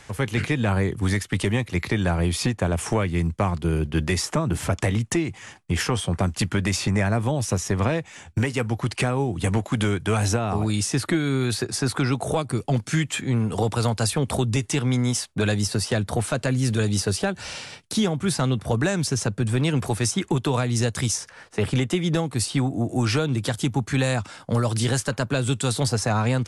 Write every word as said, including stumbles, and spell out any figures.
En fait, les clés de la ré... vous expliquez bien que les clés de la réussite, à la fois, il y a une part de, de destin, de fatalité. Les choses sont un petit peu dessinées à l'avance, ça c'est vrai, mais il y a beaucoup de chaos, il y a beaucoup de, de hasard. Oui, c'est ce que c'est, c'est ce que je crois que ampute une représentation trop déterministe de la vie sociale, trop fataliste de la vie sociale, qui en plus a un autre problème, c'est ça peut devenir une prophétie autoréalisatrice. C'est-à-dire qu'il est évident que si aux, aux jeunes des quartiers populaires, on leur dit reste à ta place, de toute façon ça sert à rien de